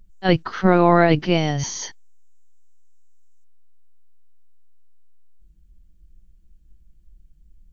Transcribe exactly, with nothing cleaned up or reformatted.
Acroragus.